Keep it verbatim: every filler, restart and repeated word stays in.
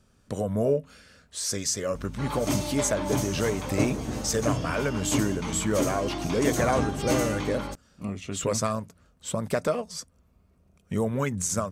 promo, c'est, c'est un peu plus compliqué, ça l'a déjà été. C'est normal, le monsieur, le monsieur a l'âge qu'il a. Il a quel âge, le frère, Kev? soixante, soixante-quatorze? Il a au moins dix ans